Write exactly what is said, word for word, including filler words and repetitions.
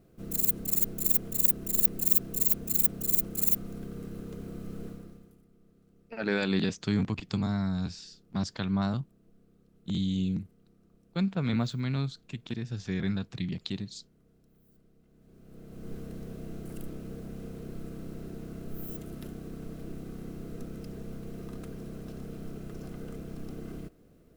Dale, dale, ya estoy un poquito más, más calmado. Y cuéntame más o menos qué quieres hacer en la trivia. ¿Quieres?